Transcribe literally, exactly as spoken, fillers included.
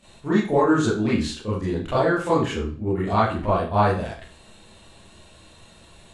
Three quarters at least of the entire function will be occupied by that.